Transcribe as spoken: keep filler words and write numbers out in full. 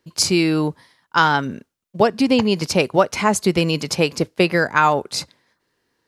to, um, what do they need to take? What tests do they need to take to figure out